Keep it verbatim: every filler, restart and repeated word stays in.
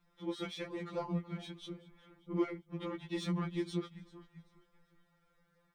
то совсем не к нам относится. Вы потрудитесь обратиться.